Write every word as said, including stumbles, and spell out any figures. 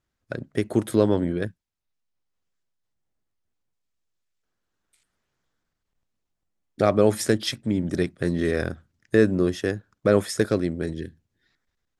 Ben pek kurtulamam gibi. Ya ben ofisten çıkmayayım direkt bence ya. Ne dedin o işe? Ben ofiste kalayım bence.